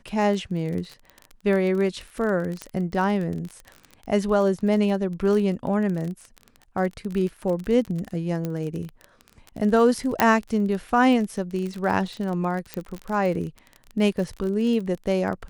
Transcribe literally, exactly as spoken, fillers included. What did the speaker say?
cashmeres, very rich furs, and diamonds, as well as many other brilliant ornaments, are to be forbidden a young lady, and those who act in defiance of these rational marks of propriety make us believe that they are